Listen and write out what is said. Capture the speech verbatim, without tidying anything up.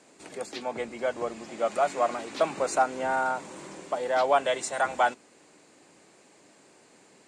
Kios lima Gen tiga dua ribu tiga belas warna hitam, pesannya Pak Irawan dari Serang, Banten.